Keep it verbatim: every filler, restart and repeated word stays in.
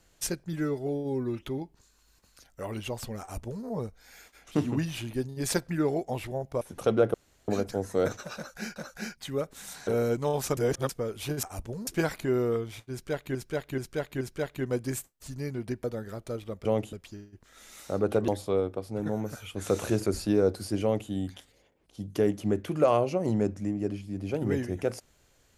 sept mille euros au loto. Alors les gens sont là, ah bon? Je dis oui, j'ai gagné sept mille euros en jouant pas. C'est très bien comme réponse, ouais. Tu vois, euh, non, ça m'intéresse pas. J'ai... Ah bon? J'espère que, j'espère que, j'espère que, j'espère que, j'espère que ma destinée ne dépend d'un grattage d'un papier. Ah bah t'as bien, euh, personnellement, moi, je trouve ça triste aussi, euh, tous ces gens qui, qui, qui, qui mettent tout de leur argent, ils mettent les, il y a des, il y a des gens, ils oui, mettent oui. quatre